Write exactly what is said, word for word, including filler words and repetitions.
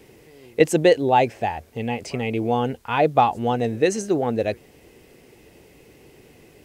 It's a bit like that. In nineteen ninety-one, I bought one, and this is the one that I